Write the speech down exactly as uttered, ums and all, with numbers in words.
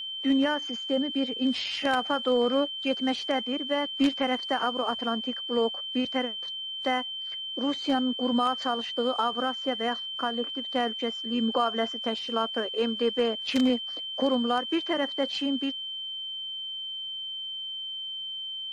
dünya sistemi bir inkişafa doğru getməkdədir və bir tərəfdə Avro-Atlantik blok, bir tərəfdə Rusiyanın qurmağa çalışdığı Avrasiya və ya kollektiv təhlükəsizlik müqaviləsi təşkilatı, M D B kimi qurumlar, bir tərəfdə Çin, bir